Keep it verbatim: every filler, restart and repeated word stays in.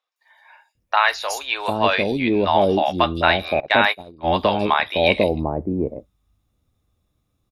大嫂要去元朗河北第五街嗰度買啲嘢。